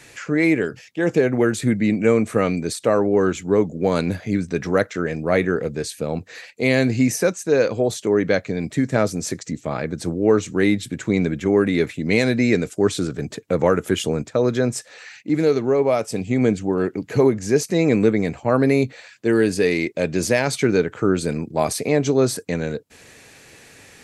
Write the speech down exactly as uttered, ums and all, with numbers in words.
creator. Gareth Edwards, who'd be known from the Star Wars Rogue One. He was the director and writer of this film. And he sets the whole story back in two thousand sixty-five. It's a war's raged between the majority of humanity and the forces of, of artificial intelligence. Even though the robots and humans were coexisting and living in harmony, there is a, a disaster that occurs in Los Angeles and a